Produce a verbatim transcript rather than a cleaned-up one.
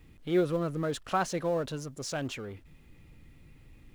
He was one of the most classic orators of the century.